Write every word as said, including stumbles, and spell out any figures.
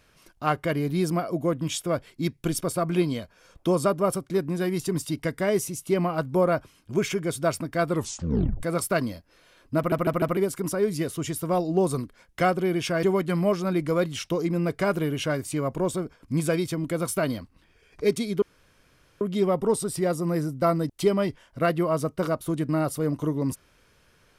а карьеризма, угодничества и приспособления, то за двадцать лет независимости какая система отбора высших государственных кадров в Казахстане? На, на, на Советском Союзе существовал лозунг «Кадры решают». Сегодня можно ли говорить, что именно кадры решают все вопросы в независимом Казахстане? Эти и другие вопросы, связанные с данной темой, радио Азаттык обсудит на своем круглом